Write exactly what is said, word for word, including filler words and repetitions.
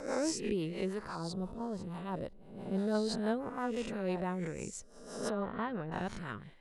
Speed is a cosmopolitan habit and knows no arbitrary boundaries, so I went uptown.